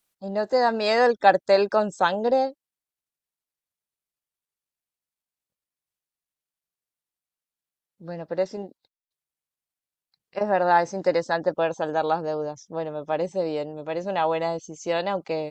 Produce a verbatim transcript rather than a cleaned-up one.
¿Y no te da miedo el cartel con sangre? Bueno, pero es, in- es verdad, es interesante poder saldar las deudas. Bueno, me parece bien, me parece una buena decisión, aunque